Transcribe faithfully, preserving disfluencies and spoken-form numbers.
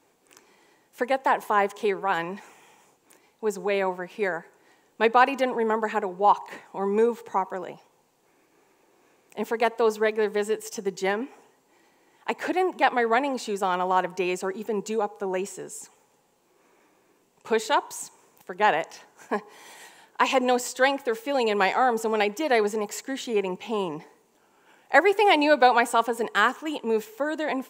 Forget that five K run. It was way over here. My body didn't remember how to walk or move properly. And forget those regular visits to the gym. I couldn't get my running shoes on a lot of days or even do up the laces. Push-ups? Forget it. I had no strength or feeling in my arms, and when I did, I was in excruciating pain. Everything I knew about myself as an athlete moved further and